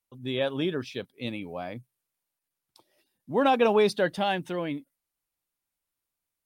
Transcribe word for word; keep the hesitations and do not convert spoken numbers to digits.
the leadership anyway. We're not going to waste our time throwing